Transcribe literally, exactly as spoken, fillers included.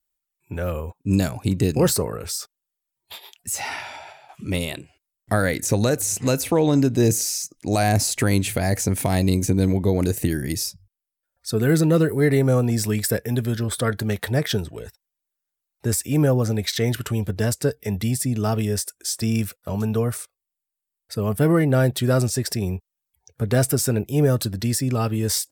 No. No, he didn't. Or Saurus. Man. All right, so let's let's roll into this last strange facts and findings, and then we'll go into theories. So there's another weird email in these leaks that individuals started to make connections with. This email was an exchange between Podesta and D C lobbyist Steve Elmendorf. So on February ninth, twenty sixteen, Podesta sent an email to the D C lobbyist